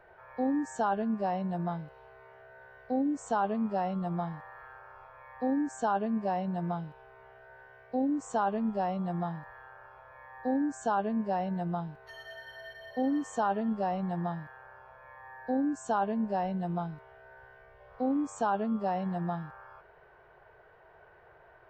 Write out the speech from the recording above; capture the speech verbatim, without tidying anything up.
Om Sarangaya Namah. Om Sarangaya Namah. Om Sarangaya Namah. Om Sarangaya Namah. Om Sarangaya Namah. Om Sarangaya Namah. Om Sarangaya Namah. Om Sarangaya Namah.